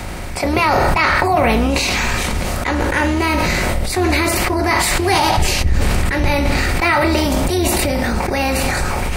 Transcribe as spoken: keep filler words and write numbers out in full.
to melt that orange, um, and then someone has to pull that switch, and then that will leave these two with